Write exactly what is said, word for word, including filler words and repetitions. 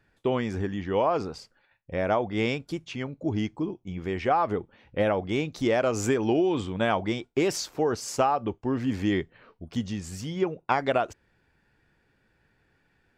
questões religiosas, era alguém que tinha um currículo invejável, era alguém que era zeloso, né? Alguém esforçado por viver o que diziam agradar.